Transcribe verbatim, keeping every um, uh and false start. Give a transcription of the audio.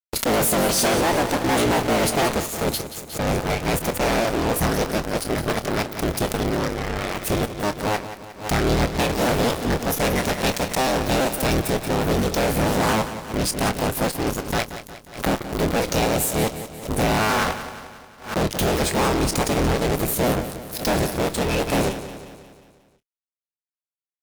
Ще завърша работа, може малко нещата се случат. Аз тук не знам за кой почна хората на четири нула на Филип Попла. Там има пет глави, но последната петата е девет страници и половини, той е завал нещата, всъщност за това колко добър трябва да си да откриваш малко нещата, да може да се в този случай, нали казах.